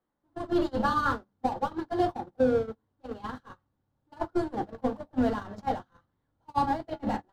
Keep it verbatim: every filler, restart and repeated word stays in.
พูดไม่ดีบ้างบอกว่ามันก็เรื่องของกูอย่างเงี้ยค่ะแล้วคือเหมือนเป็นคนควบคุมเวลาไม่ใช่เหรอคะพอมันไม่เป็นแบบ